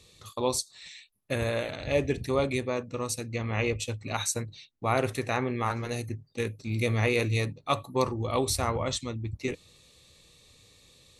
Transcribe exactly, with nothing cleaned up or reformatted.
خلاص آه، قادر تواجه بقى الدراسة الجامعية بشكل أحسن، وعارف تتعامل مع المناهج الت- الجامعية اللي هي أكبر وأوسع وأشمل بكتير